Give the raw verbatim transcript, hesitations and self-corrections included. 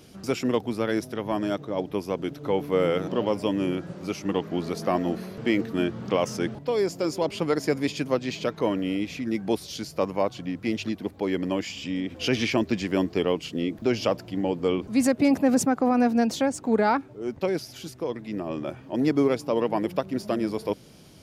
W zeszłym roku zarejestrowany jako auto zabytkowe, prowadzony w zeszłym roku ze Stanów, piękny klasyk. To jest ten słabsza wersja, dwieście dwadzieścia koni, silnik Boss trzysta dwa, czyli pięć litrów pojemności, sześćdziesiąty dziewiąty rocznik, dość rzadki model. Widzę piękne, wysmakowane wnętrze, skóra. To jest wszystko oryginalne. On nie był restaurowany, w takim stanie został.